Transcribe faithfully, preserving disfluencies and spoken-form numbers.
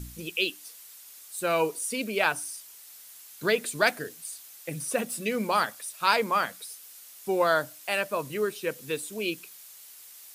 the eight. So C B S breaks records and sets new marks, high marks for N F L viewership this week.